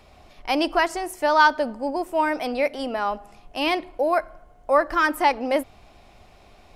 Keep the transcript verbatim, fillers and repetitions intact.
Any questions, fill out the Google form in your email and or, or contact Miz